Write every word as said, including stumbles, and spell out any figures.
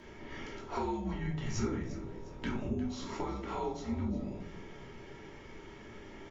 How will you design the most fun house in the world?